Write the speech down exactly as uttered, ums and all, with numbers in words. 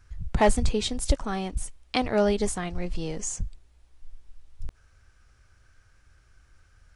presentations to clients, and early design reviews.